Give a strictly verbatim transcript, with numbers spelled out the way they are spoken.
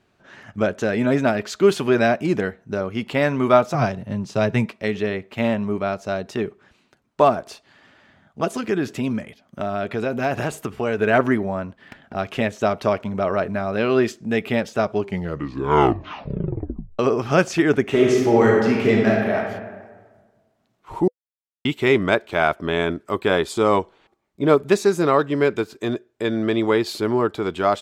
But, uh, you know, he's not exclusively that either, though. He can move outside, and so I think A J can move outside too. But let's look at his teammate, because uh, that, that that's the player that everyone uh, can't stop talking about right now. They, at least they can't stop looking at his ass. Let's hear the case for D K Metcalf. Who? D K Metcalf, man. Okay, so, you know, this is an argument that's in, in many ways similar to the Josh